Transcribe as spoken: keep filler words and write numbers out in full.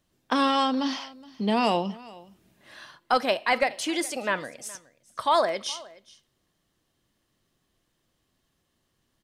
Um, no. Okay, I've got two distinct memories. College,